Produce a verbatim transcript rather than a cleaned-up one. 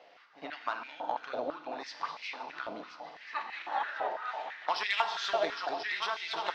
Et normalement, Antoine Roux, dont l'esprit chez notre ami. En général, ce sont des gens déjà qui sont